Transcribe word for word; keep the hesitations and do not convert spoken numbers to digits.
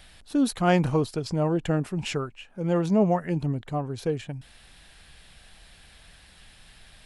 Sue's kind hostess now returned from church, and there was no more intimate conversation.